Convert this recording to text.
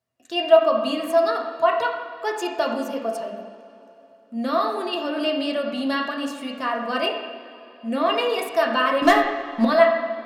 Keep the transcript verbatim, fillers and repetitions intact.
केन्द्रको बिलसँग पटक्क चित्त बुझेको छैन। न उनीहरूले मेरो बिमा पनि स्वीकार गरे, न नै यसका बारेमा मलाई